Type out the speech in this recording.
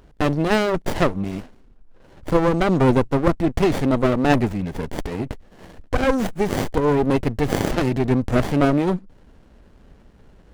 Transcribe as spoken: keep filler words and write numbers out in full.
And now tell me, for remember that the reputation of our magazine is at stake, does this story make a decided impression on you?